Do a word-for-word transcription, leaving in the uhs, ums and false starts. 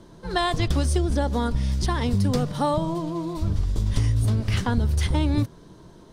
Magic was used up on trying to uphold some kind of tame